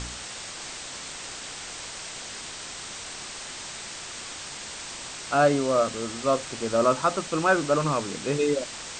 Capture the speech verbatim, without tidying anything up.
ايوه بالظبط كده، لو اتحطت في الميه بيبقى لونها ابيض. ايه هي؟